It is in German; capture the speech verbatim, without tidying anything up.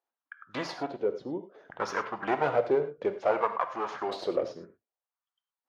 Dies führte dazu, dass er Probleme hatte, den Ball beim Abwurf loszulassen.